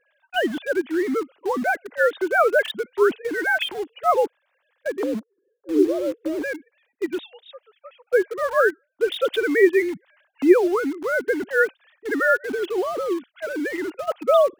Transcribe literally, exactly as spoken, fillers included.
I just had a dream of going back to Paris because that was actually the first international travel I did. And it just holds such a special place in our heart. There's such an amazing feel when, when I've been to Paris. In America, there's a lot of kind of negative thoughts about